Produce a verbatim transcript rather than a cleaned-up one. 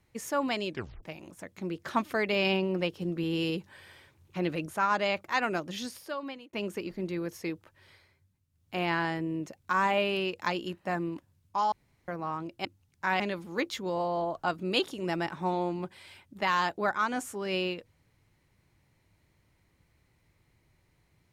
So many different things. There can be comforting. They can be kind of exotic. I don't know. There's just so many things that you can do with soup. And I I eat them all year long. And I kind of ritual of making them at home that we're honestly